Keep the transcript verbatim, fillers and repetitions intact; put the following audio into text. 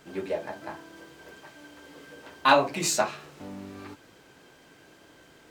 Yogyakarta. Alkisah.